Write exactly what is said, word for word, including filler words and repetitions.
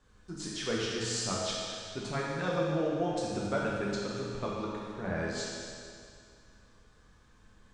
The situation is such that I never more wanted the benefit of the public prayers.